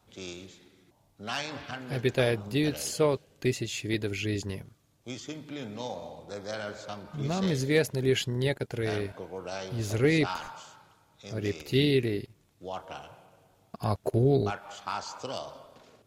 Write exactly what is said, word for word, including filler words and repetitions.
обитает девятьсот тысяч видов жизни. Нам известны лишь некоторые из рыб, рептилий, акул.